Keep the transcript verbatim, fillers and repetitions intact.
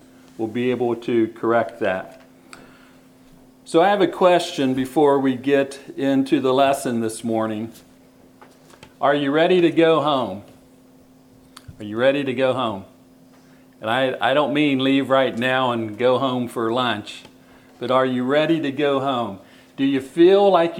we'll be able to correct that. So I have a question before we get into the lesson this morning. Are you ready to go home? Are you ready to go home? And I, I don't mean leave right now and go home for lunch, but are you ready to go home? Do you feel like